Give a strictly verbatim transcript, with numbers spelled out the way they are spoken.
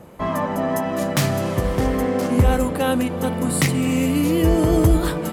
Я руками отпустил